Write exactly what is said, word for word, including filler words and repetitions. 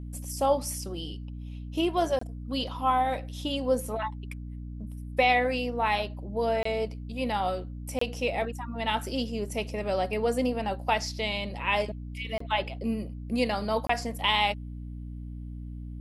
so sweet. He was a sweetheart. He was like very like would, you know, take care every time we went out to eat, he would take care of it. Like it wasn't even a question. I didn't like, n- you know, no questions asked.